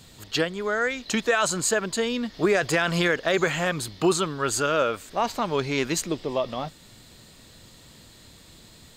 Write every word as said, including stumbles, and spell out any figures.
January two thousand seventeen. We are down here at Abraham's Bosom Reserve. Last time we were here, this looked a lot nicer.